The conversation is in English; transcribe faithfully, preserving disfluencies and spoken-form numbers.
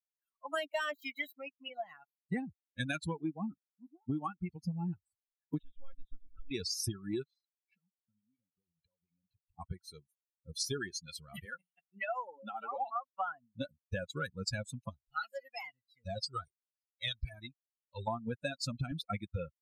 Oh, my gosh, you just make me laugh. Yeah, and that's what we want. Mm-hmm. We want people to laugh, which is why this isn't really a serious show. I mean, we don't really delve into topics of, of seriousness around here. No, not at all. Fun. No, that's right. Let's have some fun. Positive attitude. That's right. And Patty, along with that, sometimes I get the